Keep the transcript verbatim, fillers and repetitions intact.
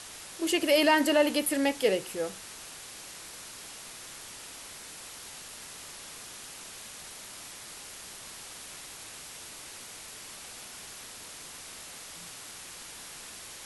Bu şekilde eğlenceli hale getirmek gerekiyor.